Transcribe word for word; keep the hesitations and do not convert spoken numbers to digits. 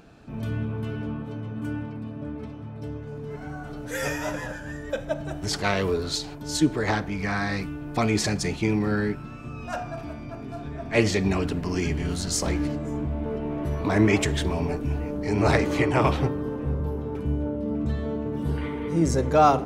This guy was a super happy guy, funny sense of humor. I just didn't know what to believe. It was just like my Matrix moment in life, you know? He's a god.